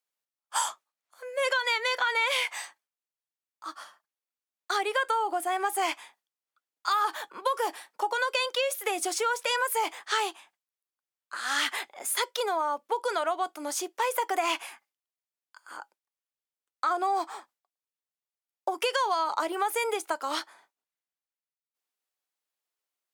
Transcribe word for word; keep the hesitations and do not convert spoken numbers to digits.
メガネメガネ。あ、ありがとうございます。あ、僕ここの研究室で助手をしています。はい。あ、さっきのは僕のロボットの失敗作で。あ、あのお怪我はありませんでしたか？